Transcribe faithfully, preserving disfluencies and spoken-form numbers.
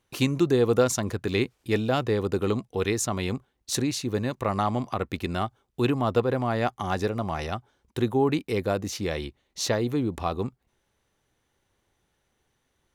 ഹിന്ദു ദേവതാ സംഘത്തിലെ എല്ലാ ദേവതകളും ഒരേസമയം ശ്രീ ശിവന് പ്രണാമം അർപ്പിക്കുന്ന ഒരു മതപരമായ ആചരണമായ ത്രികോടി ഏകാദശിയായി ശൈവ വിഭാഗം